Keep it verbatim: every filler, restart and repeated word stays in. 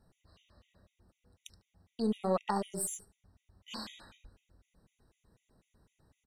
you know, as